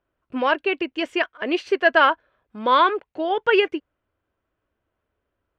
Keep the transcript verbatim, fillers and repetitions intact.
Market इत्यस्य अनिश्चितता मां कोपयति।